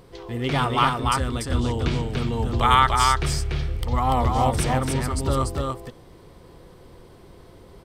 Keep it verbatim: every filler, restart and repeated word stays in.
They, they got locked into like the little, the little box where all, all animals and stuff.